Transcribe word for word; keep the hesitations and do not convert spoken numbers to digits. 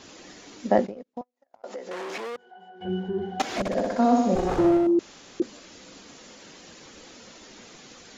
But they pointed out that the reviews have improved and the accounts may not.